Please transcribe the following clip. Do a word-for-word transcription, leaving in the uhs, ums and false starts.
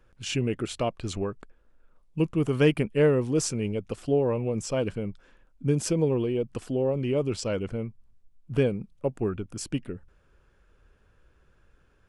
The shoemaker stopped his work, looked with a vacant air of listening at the floor on one side of him, then similarly at the floor on the other side of him, then upward at the speaker.